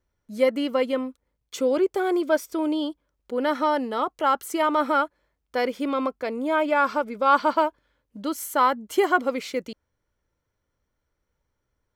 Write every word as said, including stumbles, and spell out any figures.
यदि वयं चोरितानि वस्तूनि पुनः न प्राप्स्यामः तर्हि मम कन्यायाः विवाहः दुस्साध्यः भविष्यति।